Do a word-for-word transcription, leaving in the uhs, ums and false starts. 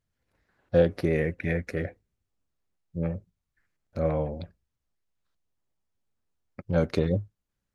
Ok, ok, ok. Mm. Oh, ok.